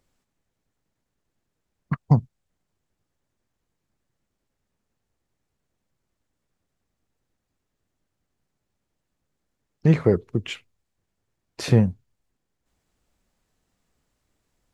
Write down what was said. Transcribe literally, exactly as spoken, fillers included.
Hijo de pucha. Sí.